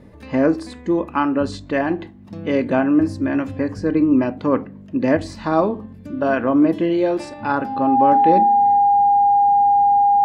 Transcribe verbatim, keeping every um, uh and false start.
helps to understand a garment's manufacturing method. That's how the raw materials are converted.